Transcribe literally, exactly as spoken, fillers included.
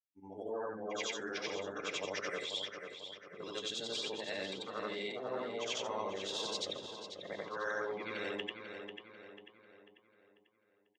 more and more spiritual and virtual traits. Religiousness will tend to permeate more and more strongly the system, and prayer will begin